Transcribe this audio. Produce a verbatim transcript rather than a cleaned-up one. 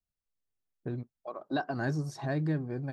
فيلم رعب. لا انا عايز حاجه بما